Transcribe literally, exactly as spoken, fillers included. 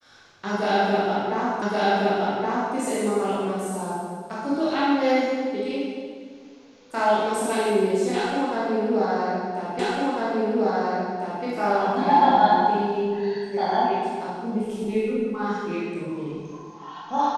Agak-agak nggak prak agak-agak nggak praktis emang kalau masak. Aku tuh aneh, jadi kalau masakan Indonesia aku makan di luar, tapi aku makan di luar, tapi kalau kayak roti, Heeh. keripik, aku bikin di rumah gitu.